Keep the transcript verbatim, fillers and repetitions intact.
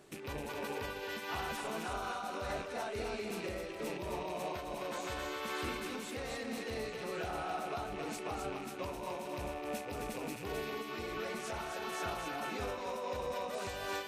Ha sonado el clarín de tu voz, si tus gentes lloraban de espanto, hoy con júbilo ensalzan a Dios,